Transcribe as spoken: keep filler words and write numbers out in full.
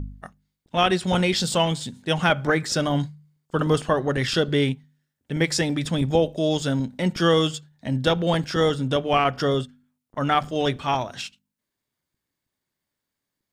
A lot of these One Nation songs, they don't have breaks in them for the most part where they should be. The mixing between vocals and intros and double intros and double outros are not fully polished.